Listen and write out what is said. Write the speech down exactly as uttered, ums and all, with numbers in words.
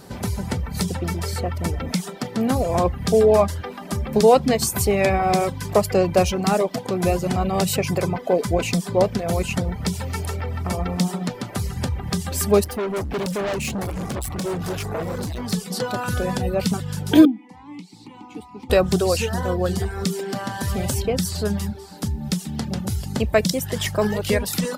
сто пятьдесят миллилитров. Ну, по плотности просто даже на руку, когда наносишь, дермакол очень плотный, очень э, свойства его перебивающие, наверное, просто будет зашкаливать. Так что я, наверное, чувствую, что я буду очень довольна этими средствами. И по кисточкам вот я распускаю